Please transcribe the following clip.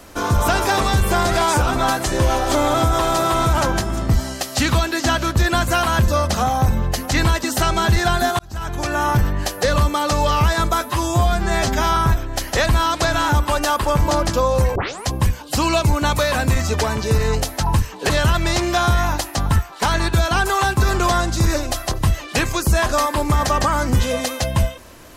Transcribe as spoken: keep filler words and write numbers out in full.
Sanga wasanga chikondi chatu tinasala toka chinachisamalira lelo chakula lelo maluwa ayamba kuoneka ena abwera haponyapo moto zulo munabwera ndichi kwanje lera minga kalidwela nula ntundu wanji difuseka omu mababanje